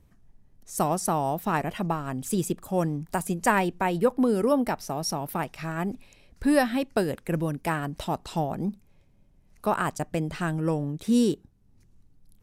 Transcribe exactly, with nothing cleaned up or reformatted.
สสฝ่ายรัฐบาลสี่สิบคนตัดสินใจไปยกมือร่วมกับสสฝ่ายค้านเพื่อให้เปิดกระบวนการถอดถอนก็อาจจะเป็นทางลงที่